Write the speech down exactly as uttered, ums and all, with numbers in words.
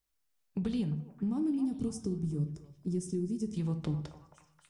Блин, мама меня просто убьет, если увидит его тут.